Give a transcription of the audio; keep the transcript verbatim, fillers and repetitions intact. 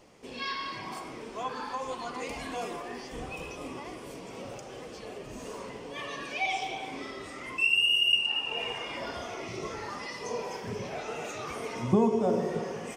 Доктор